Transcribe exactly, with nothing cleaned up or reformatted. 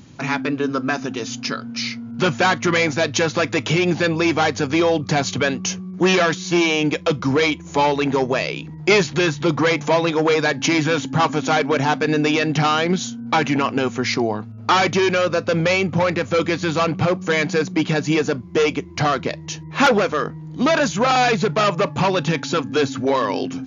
what happened in the Methodist Church. The fact remains that just like the kings and Levites of the Old Testament, we are seeing a great falling away. Is this the great falling away that Jesus prophesied would happen in the end times? I do not know for sure. I do know that the main point of focus is on Pope Francis because he is a big target. However, let us rise above the politics of this world.